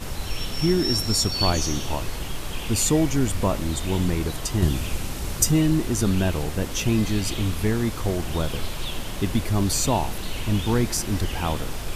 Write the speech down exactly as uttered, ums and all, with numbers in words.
Here is the surprising part. The soldiers' buttons were made of tin. Tin is a metal that changes in very cold weather. It becomes soft and breaks into powder.